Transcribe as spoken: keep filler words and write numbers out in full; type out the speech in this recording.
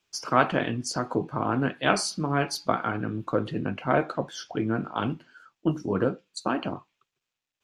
Damals trat er in Zakopane erstmals bei einem Kontinentalcup-Springen an und wurde Zweiter.